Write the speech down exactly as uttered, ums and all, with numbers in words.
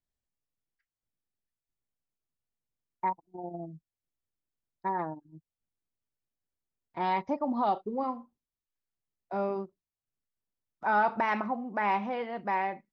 À, à, à thế không hợp đúng không? Ừ. Ờ, bà mà không bà hay bà